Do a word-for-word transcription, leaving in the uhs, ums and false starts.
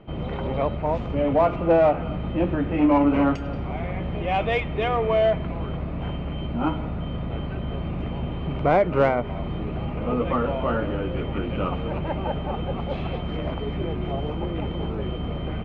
Can you help, Paul? Yeah, watch the entry team over there. Yeah, they, they're aware. Huh? Backdraft. Oh, the fire, fire guys get pretty tough.